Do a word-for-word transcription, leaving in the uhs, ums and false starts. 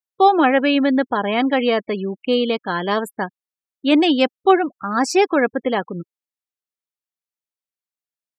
എപ്പോ മഴ പെയ്യുമെന്ന് പറയാൻ കഴിയാത്ത യു കെയിലെ കാലാവസ്ഥ എന്നെ എപ്പോഴും ആശയക്കുഴപ്പത്തിലാക്കുന്നു.